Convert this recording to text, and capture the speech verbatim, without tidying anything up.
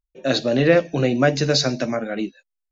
Es venera una imatge de Santa Margarida.